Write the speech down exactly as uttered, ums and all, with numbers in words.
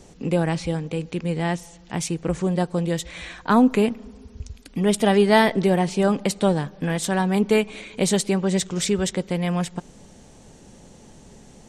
de oración, de intimidad así profunda con Dios. Aunque nuestra vida de oración es toda, no es solamente esos tiempos exclusivos que tenemos para